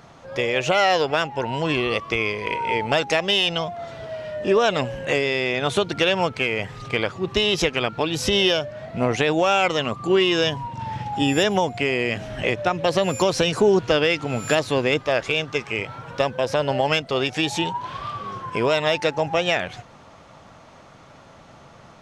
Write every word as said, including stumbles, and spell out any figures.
Este, errado, van por muy este, eh, mal camino. Y bueno, eh, nosotros queremos que, que la justicia, que la policía nos resguarde, nos cuide. Y vemos que están pasando cosas injustas, ¿ve? Como el caso de esta gente que están pasando un momento difícil. Y bueno, hay que acompañar.